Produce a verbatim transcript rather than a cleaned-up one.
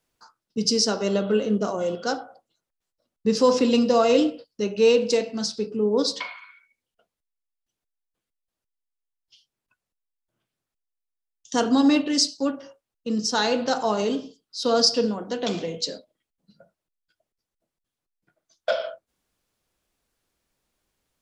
which is available in the oil cup. Before filling the oil, the gate jet must be closed. Thermometer is put inside the oil so as to note the temperature.